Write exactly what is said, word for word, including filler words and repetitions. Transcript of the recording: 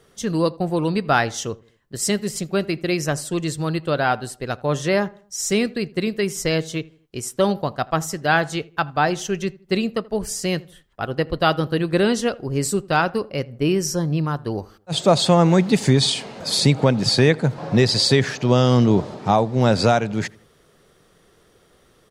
continua com volume baixo. Dos cento e cinquenta e três açudes monitorados pela Coger, cento e trinta e sete estão com a capacidade abaixo de trinta por cento. Para o deputado Antônio Granja, o resultado é desanimador. A situação é muito difícil. Cinco anos de seca. Nesse sexto ano, algumas áreas do